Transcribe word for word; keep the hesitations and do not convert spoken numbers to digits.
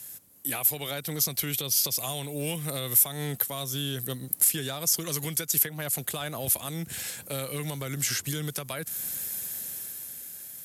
Ja, Vorbereitung ist natürlich das, das A und O. Äh, wir fangen quasi, wir haben vier Jahresrhythmus, also grundsätzlich fängt man ja von klein auf an, äh, irgendwann bei Olympischen Spielen mit dabei.